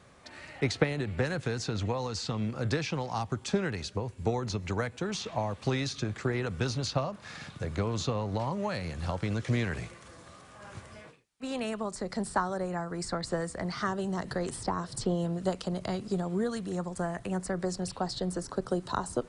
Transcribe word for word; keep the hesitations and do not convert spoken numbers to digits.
Expanded benefits as well as some additional opportunities. Both boards of directors are pleased to create a business hub that goes a long way in helping the community. Being able to consolidate our resources and having that great staff team that can, uh, you know, really be able to answer business questions as quickly possi